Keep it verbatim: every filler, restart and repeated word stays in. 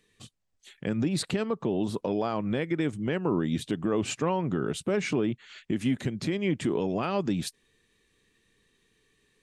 And these chemicals allow negative memories to grow stronger, especially if you continue to allow these